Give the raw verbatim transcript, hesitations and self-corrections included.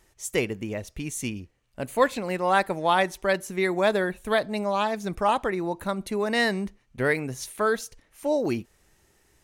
stated the S P C. Unfortunately, the lack of widespread severe weather threatening lives and property will come to an end during this first full week